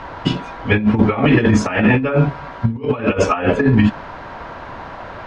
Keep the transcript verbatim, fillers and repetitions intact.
Nicht, wenn Programme ihr Design ändern, nur weil das alte nicht